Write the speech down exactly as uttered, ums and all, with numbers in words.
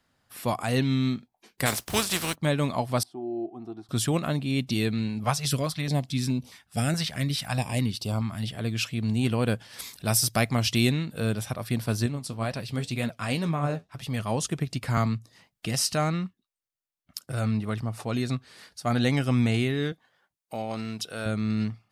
vor allem ganz positive Rückmeldungen, auch was so unsere Diskussion angeht. Die, was ich so rausgelesen habe, die sind, waren sich eigentlich alle einig. Die haben eigentlich alle geschrieben, nee Leute, lasst das Bike mal stehen, äh, das hat auf jeden Fall Sinn und so weiter. Ich möchte gerne eine Mal, habe ich mir rausgepickt, die kam gestern, ähm, die wollte ich mal vorlesen. Es war eine längere Mail und ähm,